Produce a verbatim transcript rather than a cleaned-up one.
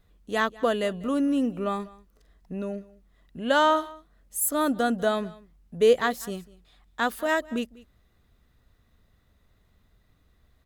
Yakpɔ lɛ blú níŋglɔ́ nu lɔ́ srɔ́ dɔ́ndɔm bé á fyɛ́. Á fúa kpík